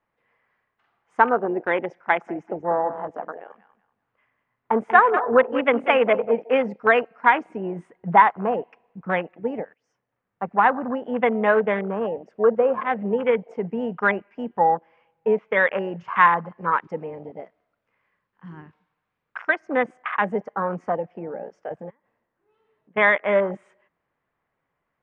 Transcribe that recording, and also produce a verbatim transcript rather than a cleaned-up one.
some of them the greatest crises the world has ever known. And some would even say that it is great crises that make great leaders. Like, why would we even know their names? Would they have needed to be great people if their age had not demanded it? Uh, Christmas has its own set of heroes, doesn't it? There is